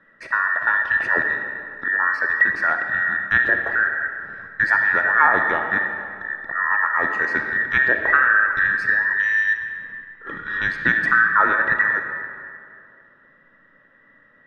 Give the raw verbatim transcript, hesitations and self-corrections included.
He's been tired.